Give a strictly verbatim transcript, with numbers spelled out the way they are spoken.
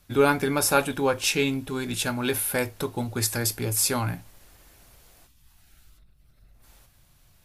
Durante il massaggio tu accentui, diciamo, l'effetto con questa respirazione.